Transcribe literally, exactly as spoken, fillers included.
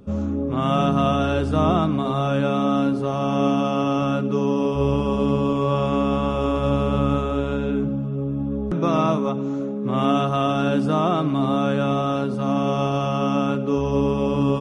Mahazamaya